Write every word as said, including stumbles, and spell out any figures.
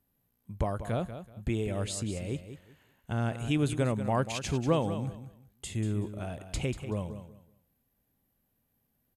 Barca, B A R C A. Uh, he was going to march to Rome to uh, take Rome.